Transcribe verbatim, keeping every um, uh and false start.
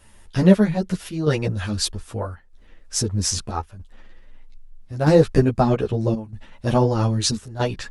"I never had the feeling in the house before," said Missus Boffin, "and I have been about it alone at all hours of the night.